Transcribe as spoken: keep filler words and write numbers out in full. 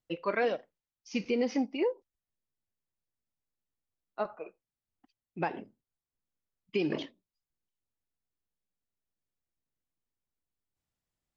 el corredor. ¿Sí tiene sentido? Ok, vale, dímelo.